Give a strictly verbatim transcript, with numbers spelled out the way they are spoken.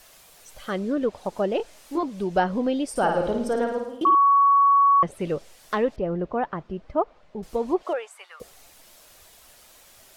স্থানীয় লোকসকলে মোক দুবাহু মেলি স্বাগতম জনাব বুলি আছিলোঁ আৰু তেওঁলোকৰ আতিথ্য উপভোগ কৰিছিলোঁ।